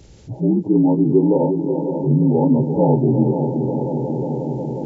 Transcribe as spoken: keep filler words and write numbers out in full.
ಹೂಡಿಕೆ ಮಾಡಿದ್ದೆಲ್ಲ ನಿಮ್ಮ ನಷ್ಟ ಆಗೋದಿಲ್ಲ.